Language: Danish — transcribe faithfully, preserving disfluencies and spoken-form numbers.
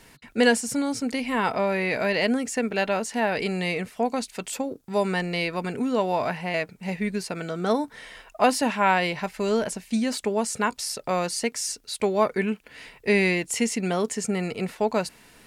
Men altså sådan noget som det her, og, og et andet eksempel er der også her en, en frokost for to, hvor man, hvor man udover at have, have hygget sig med noget mad, også har, har fået altså fire store snaps og seks store øl øh, til sin mad, til sådan en, en frokost.